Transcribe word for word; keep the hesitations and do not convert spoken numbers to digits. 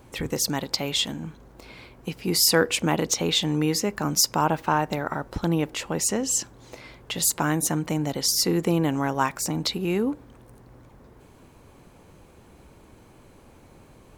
through this meditation. If you search meditation music on Spotify, there are plenty of choices. Just find something that is soothing and relaxing to you.